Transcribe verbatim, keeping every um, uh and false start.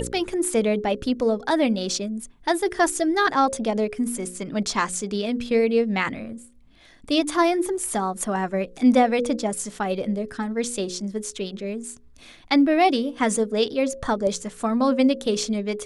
has been considered by people of other nations as a custom not altogether consistent with chastity and purity of manners. The Italians themselves, however, endeavor to justify it in their conversations with strangers, and Baretti has of late years published a formal vindication of it